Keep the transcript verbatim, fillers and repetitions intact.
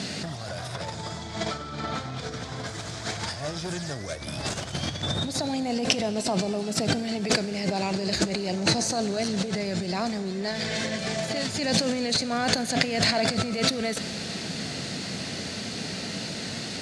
هاجر النوادي. مستمعينا الكرام، اسعد الله مساكم، اهلا بكم من هذا العرض الاخباري المفصل، والبدايه بالعناوين. سلسله من اجتماعات تنسيقيه حركه نداء تونس